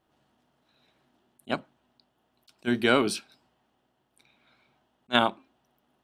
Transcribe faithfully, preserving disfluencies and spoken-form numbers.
Yep, there it goes. Now,